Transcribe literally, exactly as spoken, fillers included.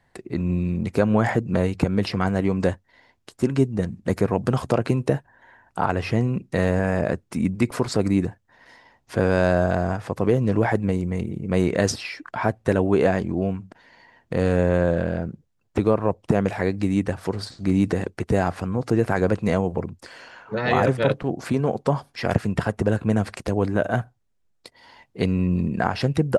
ان كام واحد ما يكملش معانا اليوم ده، كتير جدا. لكن ربنا اختارك انت علشان آه، يديك فرصة جديدة. ف... فطبيعي ان الواحد ما ي... ما ي... ما ييأسش حتى لو وقع يقوم. آه... تجرب تعمل حاجات جديدة، فرص جديدة بتاع. فالنقطة ديت عجبتني قوي برضه. ده حقيقة وعارف فعلا. برضه في نقطة مش عارف انت خدت بالك منها في الكتاب ولا لأ، ان عشان تبدأ